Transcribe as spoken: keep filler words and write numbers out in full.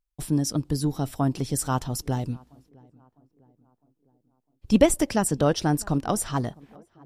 offenes und besucherfreundliches Rathaus bleiben. Die beste Klasse Deutschlands kommt aus Halle.